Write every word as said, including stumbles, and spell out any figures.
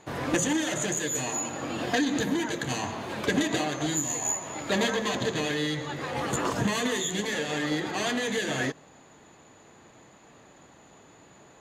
အစိုးရဆက်ဆက်ကအဲ့ဒီတစ်နှစ်တစ်ခါတစ်နှစ်တာအတွင်းမှာတမကမဖြစ်တာတွေမှားရည်ရင်းခဲ့တာတွေအားနည်းခဲ့တာတွေ